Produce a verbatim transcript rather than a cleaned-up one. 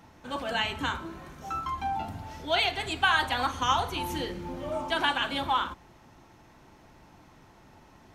能够回来一趟。我也跟你爸讲了好几次，叫他打电话。